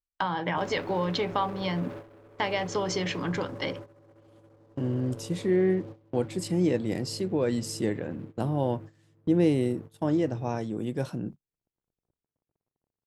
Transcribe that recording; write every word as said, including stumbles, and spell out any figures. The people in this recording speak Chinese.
呃了解过这方面大概做些什么准备？嗯，其实我之前也联系过一些人，然后因为创业的话有一个很